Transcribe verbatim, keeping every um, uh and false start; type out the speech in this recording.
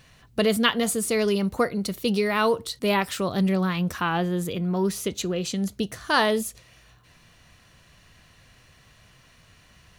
But it's not necessarily important to figure out the actual underlying causes in most situations because